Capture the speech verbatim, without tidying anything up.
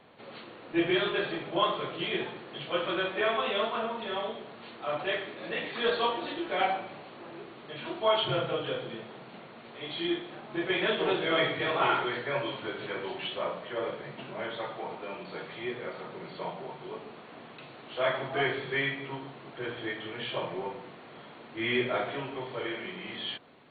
Dependendo desse encontro aqui, a gente pode fazer até amanhã uma reunião, até, nem que seja só para o sindicato. A gente não pode esperar até o dia trinta. A gente, dependendo do resultado... Eu entendo, lá, eu entendo o vereador Gustavo, que olha bem, nós acordamos aqui, essa comissão acordou, já que o prefeito, o prefeito nos chamou, e aquilo que eu falei no início,